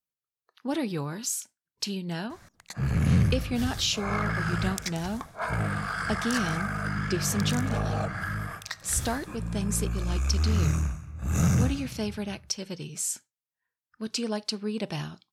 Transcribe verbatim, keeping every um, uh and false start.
What are yours? Do you know? If you're not sure or you don't know, again, do some journaling. Start with things that you like to do. What are your favorite activities? What do you like to read about?